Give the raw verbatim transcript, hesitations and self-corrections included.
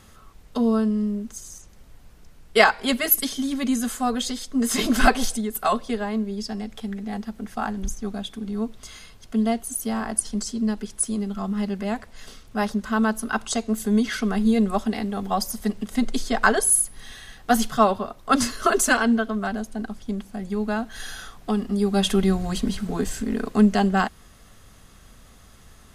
Und ja, ihr wisst, ich liebe diese Vorgeschichten, deswegen packe ich die jetzt auch hier rein, wie ich Jeanette kennengelernt habe und vor allem das Yoga-Studio. Ich bin letztes Jahr, als ich entschieden habe, ich ziehe in den Raum Heidelberg, war ich ein paar Mal zum Abchecken für mich schon mal hier ein Wochenende, um rauszufinden, finde ich hier alles, was ich brauche. Und unter anderem war das dann auf jeden Fall Yoga und ein Yoga-Studio, wo ich mich wohlfühle. Und dann war